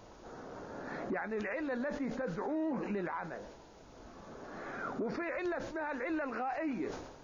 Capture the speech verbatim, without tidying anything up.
يعني العلة التي تدعوه للعمل. وفي علة اسمها العلة الغائية،